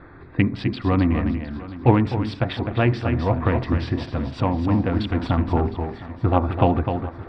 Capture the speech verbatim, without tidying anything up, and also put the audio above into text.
thinks it's running in, or in some special place on your operating system. So on Windows, for example, you'll have a folder